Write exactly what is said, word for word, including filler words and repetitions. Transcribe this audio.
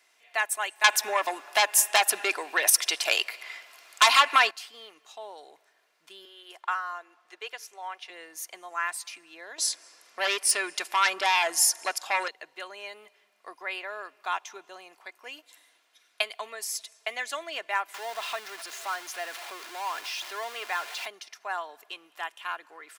That's like, that's more of a, that's, that's a bigger risk to take. I had my team pull the, um, the biggest launches in the last two years, right? So defined as, let's call it a billion or greater, or got to a billion quickly. And almost, and there's only about, for all the hundreds of funds that have, quote, launched, there are only about ten to twelve in that category